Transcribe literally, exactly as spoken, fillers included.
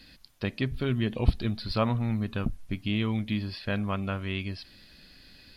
Der Gipfel wird oft im Zusammenhang mit der Begehung dieses Fernwanderweges